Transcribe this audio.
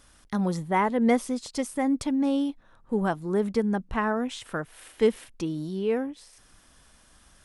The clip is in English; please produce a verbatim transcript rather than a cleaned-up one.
And was that a message to send to me, who have lived in the parish for fifty years?